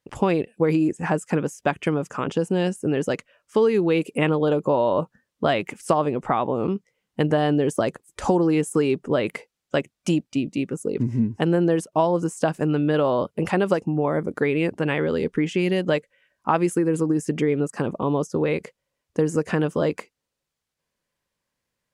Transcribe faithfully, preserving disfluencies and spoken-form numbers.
point where he has kind of a spectrum of consciousness, and there's like fully awake, analytical, like solving a problem, and then there's like totally asleep, like like deep, deep, deep asleep. Mm-hmm. And then there's all of the stuff in the middle and kind of like more of a gradient than I really appreciated. Like, obviously there's a lucid dream that's kind of almost awake. There's the kind of like